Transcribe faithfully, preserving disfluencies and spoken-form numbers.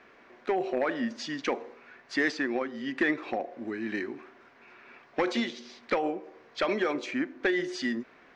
都可以知足，這是我已經學會了。我知道怎樣處卑賤，